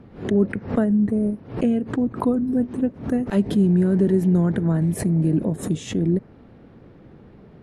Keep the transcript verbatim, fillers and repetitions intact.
Port बंद है, airport कौन बंद रखता है? I came here, there is not one single official